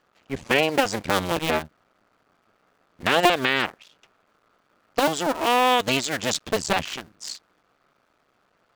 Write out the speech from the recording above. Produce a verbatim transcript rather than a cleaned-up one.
Your fame doesn't come with you. None of that matters. Those are all, these are just possessions.